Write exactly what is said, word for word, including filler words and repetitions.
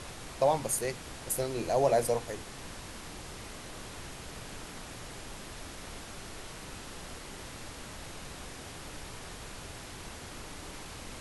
طبعا، بس ايه، بس انا الاول عايز اروح عيد.